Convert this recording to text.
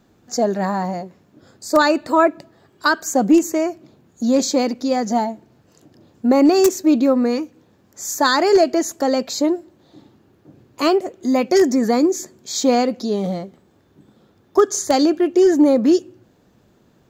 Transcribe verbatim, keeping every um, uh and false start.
चल रहा है। सो आई थॉट आप सभी से ये शेयर किया जाए। मैंने इस वीडियो में सारे latest collection and latest designs share किए हैं। कुछ सेलिब्रिटीज़ ने भी